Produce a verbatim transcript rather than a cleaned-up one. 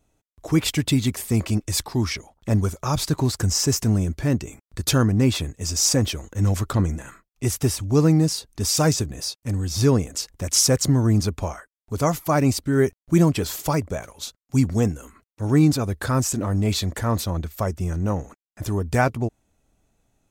Quick strategic thinking is crucial, and with obstacles consistently impending, determination is essential in overcoming them. It's this willingness, decisiveness, and resilience that sets Marines apart. With our fighting spirit, we don't just fight battles, we win them. Marines are the constant our nation counts on to fight the unknown, and through adaptable